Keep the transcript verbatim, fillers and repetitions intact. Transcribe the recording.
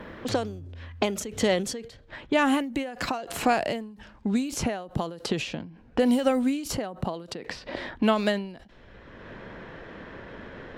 sådan ansigt til ansigt? Ja, han bliver kaldt for en retail politician. Den hedder retail politics, når man